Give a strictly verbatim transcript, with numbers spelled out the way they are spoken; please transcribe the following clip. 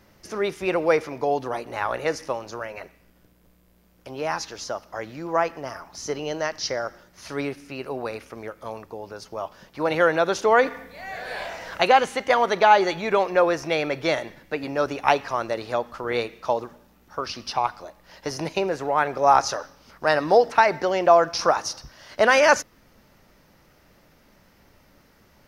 three feet away from gold right now, and his phone's ringing. And you ask yourself, are you right now sitting in that chair three feet away from your own gold as well? Do you want to hear another story? Yes. I got to sit down with a guy that you don't know his name again, but you know the icon that he helped create called Hershey Chocolate. His name is Ron Glosser. Ran a multi-billion dollar trust. And I asked